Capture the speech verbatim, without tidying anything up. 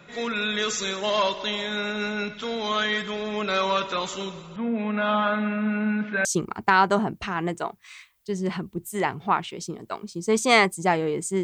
كل صراط توعدون وتصدون عن性嘛，大家都很怕那种就是很不自然化学性的东西，所以现在指甲油也是